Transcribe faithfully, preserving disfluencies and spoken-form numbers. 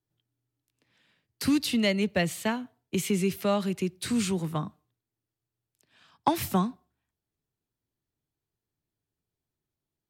Toute une année passa et ses efforts étaient toujours vains. Enfin,